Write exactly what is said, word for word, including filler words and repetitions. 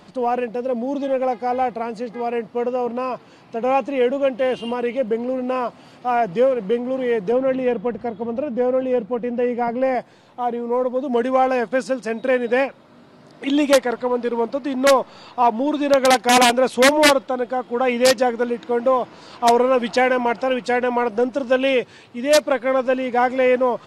Warrant ಅಂದರೆ ಮೂರು ದಿನಗಳ ಕಾಲ ಟ್ರಾನ್ಸಿಟ್ ವಾರೆಂಟ್ ಪಡೆದು ಅವ್ರನ್ನ ತಡರಾತ್ರಿ ಎರಡು ಗಂಟೆ ಸುಮಾರಿಗೆ ಬೆಂಗಳೂರಿನ ದೇವ್ ಬೆಂಗಳೂರು ದೇವನಹಳ್ಳಿ ಏರ್ಪೋರ್ಟ್ ಕರ್ಕೊಂಡ್ಬಂದ್ರೆ ದೇವನಹಳ್ಳಿ ಏರ್ಪೋರ್ಟಿಂದ ಈಗಾಗಲೇ ನೀವು ನೋಡ್ಬೋದು ಮಡಿವಾಳ ಎಫ್ ಎಸ್ ಎಲ್ ಸೆಂಟರ್ ಏನಿದೆ ಇಲ್ಲಿಗೆ ಕರ್ಕೊಂಬಂದಿರುವಂಥದ್ದು. ಇನ್ನು ಆ ಮೂರು ದಿನಗಳ ಕಾಲ ಅಂದರೆ ಸೋಮವಾರದ ತನಕ ಕೂಡ ಇದೇ ಜಾಗದಲ್ಲಿ ಇಟ್ಕೊಂಡು ಅವರನ್ನು ವಿಚಾರಣೆ ಮಾಡ್ತಾರೆ. ವಿಚಾರಣೆ ಮಾಡಿದ ನಂತರದಲ್ಲಿ ಇದೇ ಪ್ರಕರಣದಲ್ಲಿ ಈಗಾಗಲೇ ಏನು